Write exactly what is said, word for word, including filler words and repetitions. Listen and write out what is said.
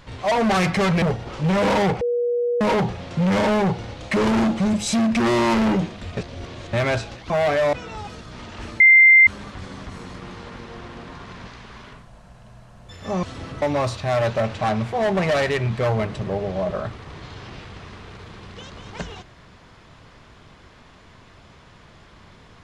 Oh my goodness! No! No! No! Go, Poopsie, go! Damn it! Oh, I... Oh, almost had it that time. If only I didn't go into the water.